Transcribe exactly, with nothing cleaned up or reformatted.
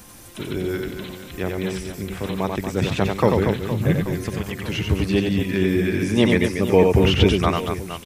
Ja jest informatyk zaściankowy, co by niektórzy powiedzieli z Niemiec, no bo polszczyzna.